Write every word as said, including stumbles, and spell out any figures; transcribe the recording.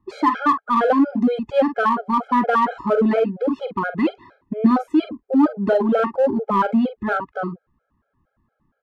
शाह आलम द्वितीयका वफादारहरूलाई दुखी पार्दै नसिब उद दौलाको उपाधि प्राप्त।